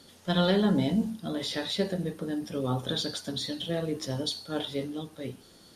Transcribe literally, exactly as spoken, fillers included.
Paral·lelament, a la xarxa també podem trobar altres extensions realitzades per gent del país.